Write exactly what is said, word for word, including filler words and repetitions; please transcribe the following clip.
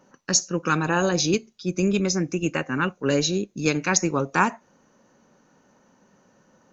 es proclamarà elegit qui tingui més antiguitat en el Col·legi i, en cas d'igualtat,